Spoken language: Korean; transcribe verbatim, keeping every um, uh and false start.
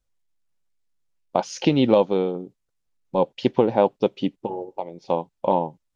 막 스키니 러브, 뭐 people help the people 하면서 어